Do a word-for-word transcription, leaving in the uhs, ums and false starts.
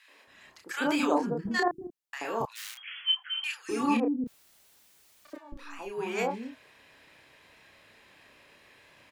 그런데 여기서 끝나요. 의혹의 바이오의